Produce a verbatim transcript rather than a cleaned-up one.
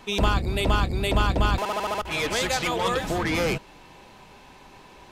Magne, Magne, Magne, Magne. He had sixty-one to forty-eight.